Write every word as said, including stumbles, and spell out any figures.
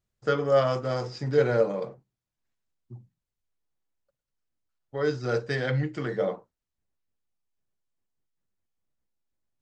castelo da, da Cinderela lá. Pois é, tem- é muito legal.